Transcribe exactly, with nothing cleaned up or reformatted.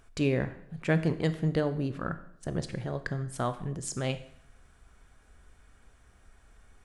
Dear, a drunken infidel weaver, said Mister Hill to himself in dismay.